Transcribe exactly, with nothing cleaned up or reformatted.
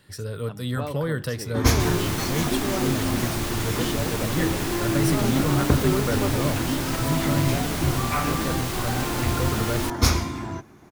So that um, your employer takes it out of your wage. That basically, you don't have to think about it at all.